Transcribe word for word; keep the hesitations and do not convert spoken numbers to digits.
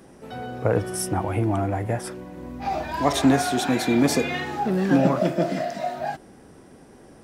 But it's not what he wanted, I guess. Watching this just makes me miss it more.